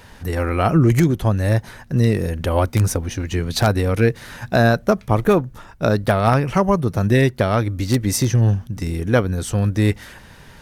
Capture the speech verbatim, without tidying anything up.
되어라 루주고 돈에 아니 다와팅 사부슈지 차되어래 딱 바르가 자가 하고도 단데 자가 비제비 시중디 레베네 손디